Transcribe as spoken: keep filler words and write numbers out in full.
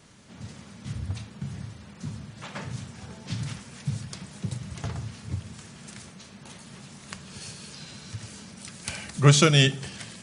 ご一緒に